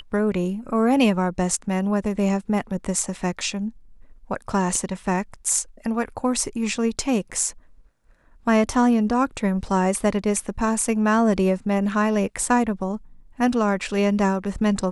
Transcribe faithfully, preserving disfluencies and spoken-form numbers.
Brodie, or any of our best men, whether they have met with this affection, what class it affects, and what course it usually takes. My Italian doctor implies that it is the passing malady of men highly excitable, and largely endowed with mental